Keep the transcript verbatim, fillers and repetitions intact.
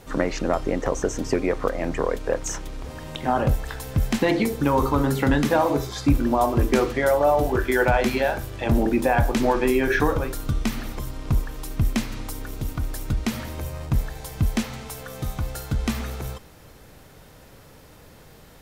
information about the Intel System Studio for Android bits. Got it. Thank you. Noah Clemens from Intel. This is Stephen Wellman at Go Parallel. We're here at I D F, and we'll be back with more video shortly.